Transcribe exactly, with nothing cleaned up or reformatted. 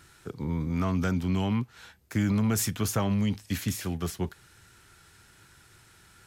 não dando o nome, que numa situação muito difícil da sua